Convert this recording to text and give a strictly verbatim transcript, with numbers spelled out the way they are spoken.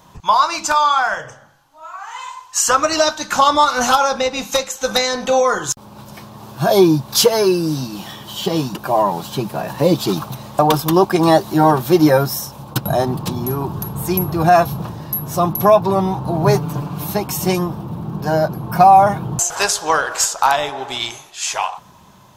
Mommy Tard! What? Somebody left a comment on how to maybe fix the van doors. Hey, Shay. Shay, Carl. Shay, hey, Shay. I was looking at your videos and you seem to have some problem with fixing the car. If this works, I will be shocked.